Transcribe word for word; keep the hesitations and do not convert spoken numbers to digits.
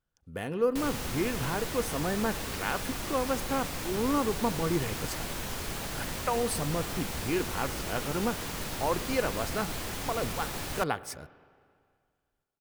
बेङ्गलोरमा भिडभाडको समयमा ट्राफिकको अवस्था पूर्ण रूपमा बढिरहेको छ। घन्टौँसम्म ती भिडभाड सडकहरूमा अड्किएर बस्न मलाई वाक्क लाग्छ।